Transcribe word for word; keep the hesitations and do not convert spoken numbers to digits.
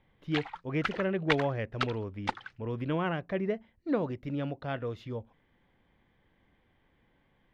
tie ugitikana niguo wohete muruthi muruthi ni warakarire no gitinia mukanda ucio